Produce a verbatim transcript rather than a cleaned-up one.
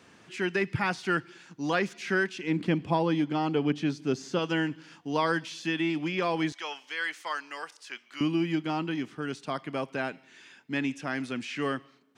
They pastor Life Church in Kampala, Uganda, which is the southern large city. We always go very far north to Gulu, Uganda. You've heard us talk about that many times, I'm sure.